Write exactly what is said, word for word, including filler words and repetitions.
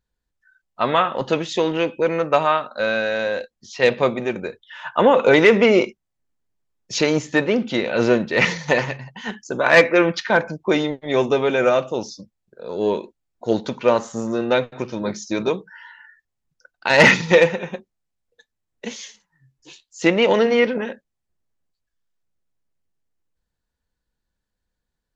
Ama otobüs yolculuklarını daha e, şey yapabilirdi. Ama öyle bir şey istedin ki az önce. Mesela ben ayaklarımı çıkartıp koyayım yolda böyle rahat olsun. O koltuk rahatsızlığından kurtulmak istiyordum. Seni onun yerine